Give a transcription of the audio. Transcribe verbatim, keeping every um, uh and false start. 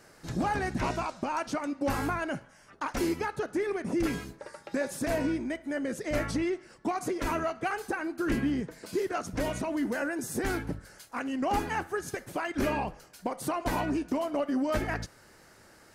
Well, it have a badge on boy, man. Uh, he got to deal with he. They say he nickname is A G, cause he arrogant and greedy. He does boast how he wearing silk, and he know every stick fight law, but somehow he don't know the word X.